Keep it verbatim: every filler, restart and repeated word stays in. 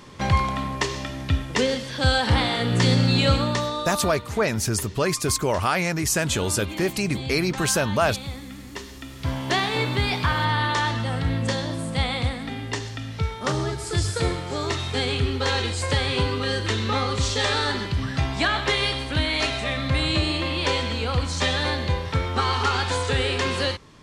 With her hand in yours. That's why Quince is the place to score high-end essentials at fifty to eighty percent less. Baby, I understand. Oh, it's a simple thing, but it's stained with emotion. Your big flame threw me in the ocean. My heartstrings are...